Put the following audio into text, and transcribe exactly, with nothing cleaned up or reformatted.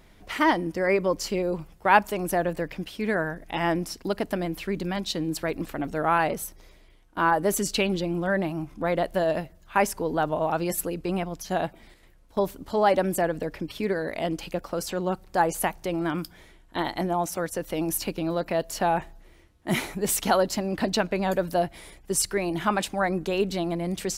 pen, they're able to grab things out of their computer and look at them in three dimensions right in front of their eyes. Uh, this is changing learning right at the high school level, obviously, being able to pull, pull items out of their computer and take a closer look, dissecting them, uh, and all sorts of things, taking a look at uh, the skeleton jumping out of the, the screen, how much more engaging and interesting